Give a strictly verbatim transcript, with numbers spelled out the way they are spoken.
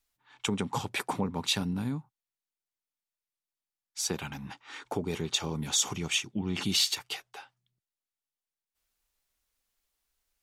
종종 커피콩을 먹지 않나요? 세라는 고개를 저으며 소리 없이 울기 시작했다.